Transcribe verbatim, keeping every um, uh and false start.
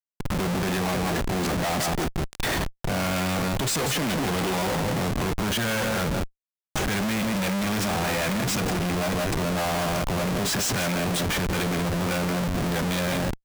bude dělat nějakou zakázku. To se ovšem nepovedlo, protože firmy neměly zájem se podívat na systémy, což je tedy mimochodem poměrně